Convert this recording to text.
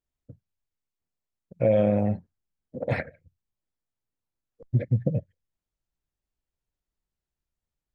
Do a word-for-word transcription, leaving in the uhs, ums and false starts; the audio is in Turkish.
Ee,